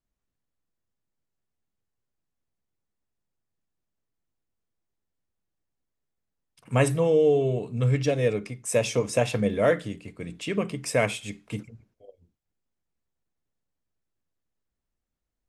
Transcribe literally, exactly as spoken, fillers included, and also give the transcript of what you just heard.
Mas no, no Rio de Janeiro, o que, que você achou? Você acha melhor que, que Curitiba? O que, que você acha de que...